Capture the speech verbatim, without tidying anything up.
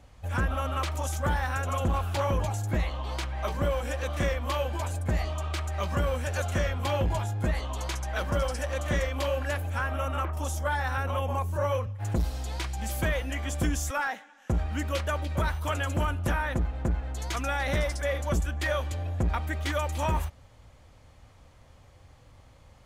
Hand on the push, right hand on my throat. A real hitter came home. A real hitter came home. A real hitter came home. Left hand on the push, right hand on my throne. These fake niggas too sly. We go double back on them one time. I'm like, hey babe, what's the deal? I pick you up half.